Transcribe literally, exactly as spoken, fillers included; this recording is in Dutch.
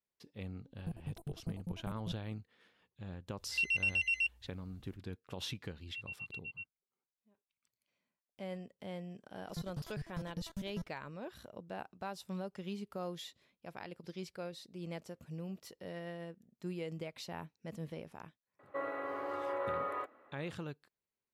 en uh, het postmenopausaal zijn. Uh, dat uh, zijn dan natuurlijk de klassieke risicofactoren. Ja. En, en uh, als we dan teruggaan naar de spreekkamer, op ba- basis van welke risico's, ja, of eigenlijk op de risico's die je net hebt genoemd, uh, doe je een DEXA met een V F A? Ja, eigenlijk